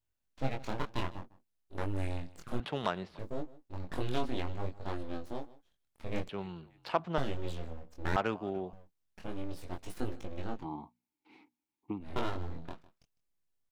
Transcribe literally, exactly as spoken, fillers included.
되게 반갑더라고. 맞네. 엄청 많이 쓰고 음, 검정색 양복 입고 다니면서 되게 좀 차분한 이미지로 바르고 그런 이미지가 비싼 느낌이긴 하다. 그러네.